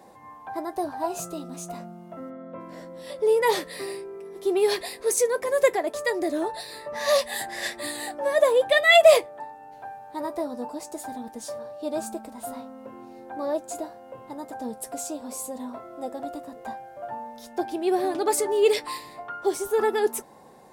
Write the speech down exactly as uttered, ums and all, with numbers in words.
あなたを愛していました。リナ、君は星の彼方から来たんだろう。まだ行かないで。あなたを残して去る私を許してください。もう一度あなたと美しい星空を眺めたかった。きっと君はあの場所にいる。星空が美